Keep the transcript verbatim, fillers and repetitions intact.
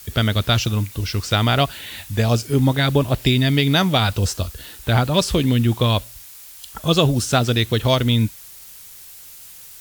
éppen meg a társadalomtudósok számára, de az önmagában a tényen még nem változtat. Tehát az, hogy mondjuk a, az a húsz százalék vagy harminc